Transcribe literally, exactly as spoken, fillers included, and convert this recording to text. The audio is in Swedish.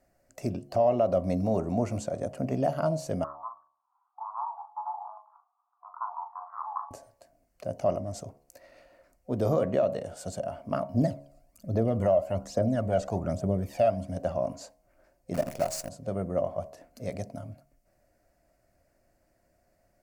tilltalad av min mormor som sa att jag tror lilla Hans är med. Där talar man så. Och då hörde jag det, så sa jag, Manne. Och det var bra, för att sen när jag började skolan så var vi fem som hette Hans i den klassen. Så det var bra att ha ett eget namn.